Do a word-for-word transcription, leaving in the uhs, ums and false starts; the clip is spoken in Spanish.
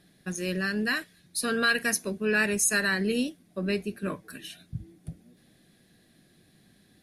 Nueva Zelanda son marcas populares Sara Lee o Betty Crocker.